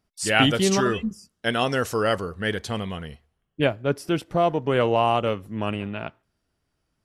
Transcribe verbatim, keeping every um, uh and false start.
Yeah, that's true. Lines. And On There Forever made a ton of money. Yeah, that's there's probably a lot of money in that.